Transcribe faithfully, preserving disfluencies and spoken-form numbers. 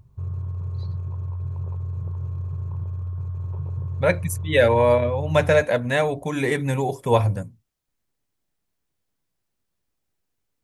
مركز فيها، وهم ثلاث ابناء وكل ابن له اخت واحده.